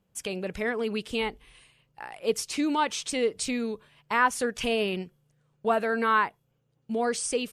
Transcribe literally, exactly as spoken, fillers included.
But apparently we can't, uh, it's too much to, to ascertain whether or not more safe